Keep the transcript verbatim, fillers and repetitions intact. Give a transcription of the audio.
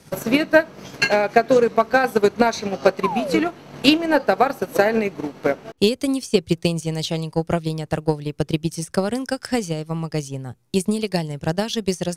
цвета, который показывает нашему потребителю именно товар социальной группы. И это не все претензии начальника управления торговли и потребительского рынка к хозяевам магазина. Из нелегальной продажи без разрешения